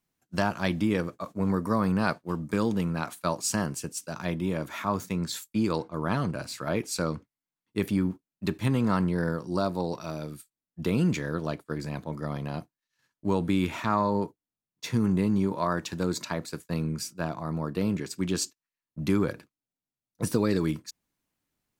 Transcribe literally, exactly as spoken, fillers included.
that idea of when we're growing up, we're building that felt sense. It's the idea of how things feel around us, right? So if you, depending on your level of danger, like for example, growing up, will be how tuned in you are to those types of things that are more dangerous. We just do it. It's the way that we